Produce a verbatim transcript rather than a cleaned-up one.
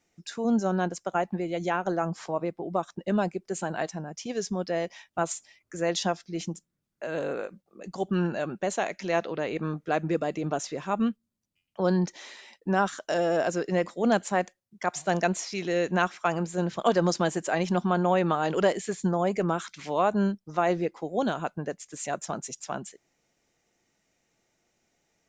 tun, sondern das bereiten wir ja jahrelang vor. Wir beobachten immer, gibt es ein alternatives Modell, was gesellschaftlichen äh, Gruppen äh, besser erklärt, oder eben bleiben wir bei dem, was wir haben. Und nach, äh, also in der Corona-Zeit gab es dann ganz viele Nachfragen im Sinne von, oh, da muss man es jetzt eigentlich nochmal neu malen, oder ist es neu gemacht worden, weil wir Corona hatten letztes Jahr zwanzig zwanzig?